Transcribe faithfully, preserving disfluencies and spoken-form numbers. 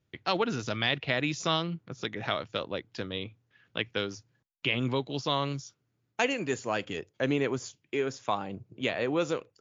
oh, what is this? A Mad Caddy song? That's like how it felt like to me. Like those gang vocal songs. I didn't dislike it. I mean, it was it was fine. Yeah, it wasn't